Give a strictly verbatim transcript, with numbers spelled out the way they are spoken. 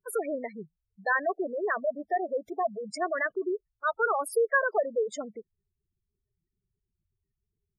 ହେଉନାହିଁ। ଦାନକୁ ନେଇ ଆମ ଭିତରେ ହୋଇଥିବା ବୁଝାମଣାକୁ ବି ଆପଣ ଅସ୍ୱୀକାର କରିଦେଉଛନ୍ତି।